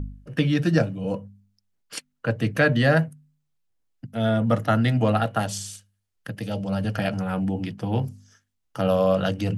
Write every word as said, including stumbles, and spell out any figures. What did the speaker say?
Tinggi itu jago ketika dia eh, bertanding bola atas. Ketika bolanya kayak ngelambung gitu. Kalau lagi